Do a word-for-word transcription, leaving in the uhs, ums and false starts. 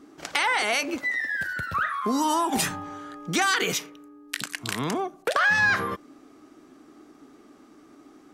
Egg? Whoa, got it. Hmm? Ah!